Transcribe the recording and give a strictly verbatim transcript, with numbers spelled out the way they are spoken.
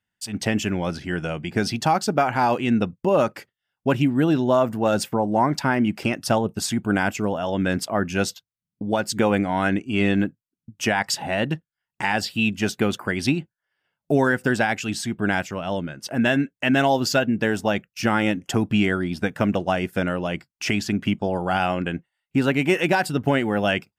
intention was here, though, because he talks about how in the book, what he really loved was for a long time, you can't tell if the supernatural elements are just what's going on in Jack's head as he just goes crazy, or if there's actually supernatural elements. And then and then all of a sudden there's like giant topiaries that come to life and are like chasing people around. And he's like, it, it got to the point where like